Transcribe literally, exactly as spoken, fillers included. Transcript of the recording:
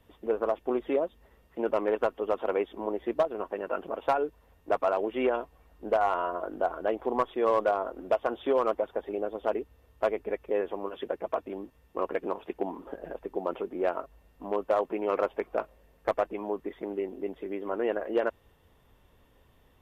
des de les policies, sinó també des de tots els serveis municipals, una feina transversal, de pedagogia, d'informació, de, de, de sanció en el cas que sigui necessari, perquè crec que som una ciutat que patim, bueno, crec no, estic, estic convençut, hi ha molta opinió al respecte, que patim moltíssim d'incivisme, no? Hi ha, hi ha